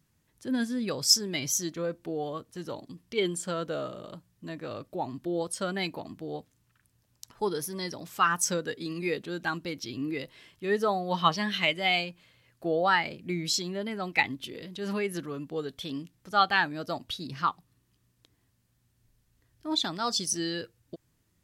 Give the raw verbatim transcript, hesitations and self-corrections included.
真的是有事没事就会播这种电车的那个广播，车内广播，或者是那种发车的音乐，就是当背景音乐，有一种我好像还在国外旅行的那种感觉，就是会一直轮播的听。不知道大家有没有这种癖好？那我想到其实